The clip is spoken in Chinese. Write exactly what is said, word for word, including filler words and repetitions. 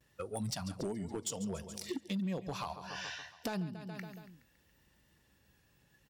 呃我们讲的国语或中文，诶，没有不好，但